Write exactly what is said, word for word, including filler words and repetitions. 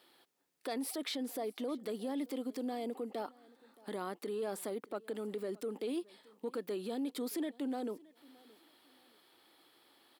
Construction సైట్లో దయ్యాలు తిరుగుతున్నాయనుకుంటా. రాత్రి ఆ సైట్ పక్క నుండి వెళ్తుంటే ఒక దయ్యాన్ని చూసినట్టున్నాను.